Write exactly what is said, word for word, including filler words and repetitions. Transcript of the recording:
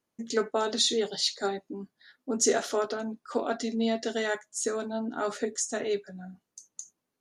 globale Schwierigkeiten, und sie erfordern koordinierte Reaktionen auf höchster Ebene.